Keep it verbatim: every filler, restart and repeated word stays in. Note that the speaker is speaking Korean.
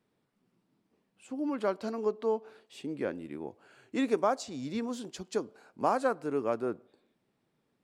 수금을 잘 타는 것도 신기한 일이고 이렇게 마치 일이 무슨 척척 맞아 들어가듯